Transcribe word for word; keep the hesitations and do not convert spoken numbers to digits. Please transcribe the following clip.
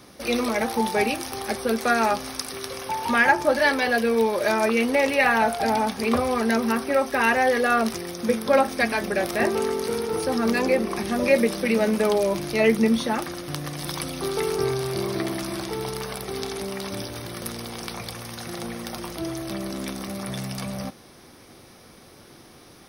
ಏನು ಮಾಡಕ್ಕೆ ಹೋಗಬೇಡಿ. ಅದು ಸ್ವಲ್ಪ ಮಾಡಕ್ಕೆ ಹೋದರೆ ಆಮೇಲೆ ಅದು ಎಣ್ಣೆಯಲ್ಲಿ ಏನೋ ನಾವು ಹಾಕಿರೋ ಖಾರ ಅದೆಲ್ಲ ಬಿಟ್ಕೊಳ್ಳೋಕೆ ಸ್ಟಾರ್ಟ್ ಆಗಿಬಿಡತ್ತೆ. ಸೊ ಹಂಗಂಗೆ ಹಾಗೆ ಬಿಟ್ಬಿಡಿ ಒಂದು ಎರಡು ನಿಮಿಷ.